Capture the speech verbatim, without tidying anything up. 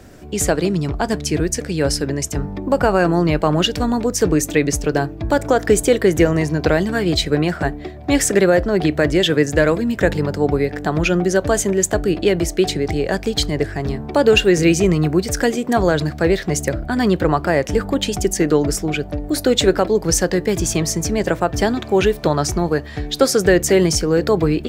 и со временем адаптируется к ее особенностям. Боковая молния поможет вам обуться быстро и без труда. Подкладка и стелька сделаны из натурального овечьего меха. Мех согревает ноги и поддерживает здоровый микроклимат в обуви. К тому же он безопасен для стопы и обеспечивает ей отличное дыхание. Подошва из резины не будет скользить на влажных поверхностях, она не промокает, легко чистится и долго служит. Устойчивый каблук высотой пять и семь сантиметров обтянут кожей в тон основы, что создает цельный силуэт обуви